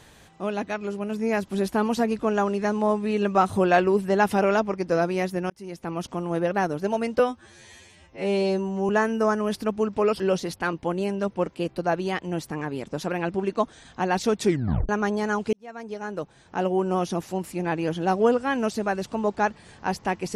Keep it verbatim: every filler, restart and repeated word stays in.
Hola Carlos, buenos días. Pues estamos aquí con la unidad móvil bajo la luz de la farola porque todavía es de noche y estamos con nueve grados. De momento, eh, emulando a nuestro pulpo, los, los están poniendo porque todavía no están abiertos. Abren al público a las ocho de la mañana, aunque ya van llegando algunos funcionarios. La huelga no se va a desconvocar hasta que se